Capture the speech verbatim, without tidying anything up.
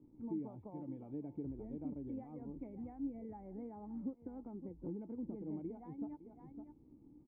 Sí, quiero mi heladera, quiero mi heladera, relleno. Yo quería mi heladera, vamos, todo completo. Oye, una pregunta, pero María, esta, esta,